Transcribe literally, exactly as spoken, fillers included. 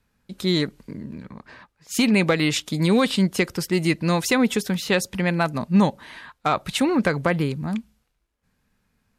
Такие сильные болельщики, не очень те, кто следит, но все мы чувствуем сейчас примерно одно. Но а почему мы так болеем, а?